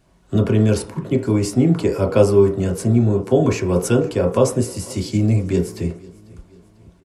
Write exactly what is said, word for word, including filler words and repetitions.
Например, спутниковые снимки оказывают неоценимую помощь в оценке опасности стихийных бедствий.